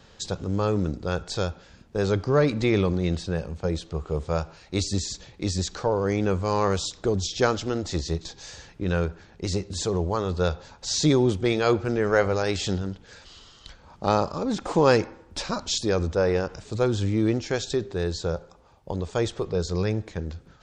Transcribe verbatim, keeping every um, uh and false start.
At the moment that uh, there's a great deal on the internet and Facebook of uh, is this is this coronavirus God's judgment? Is it, you know, is it sort of one of the seals being opened in Revelation? And uh, I was quite touched the other day. Uh, for those of you interested, there's uh, on the Facebook there's a link, and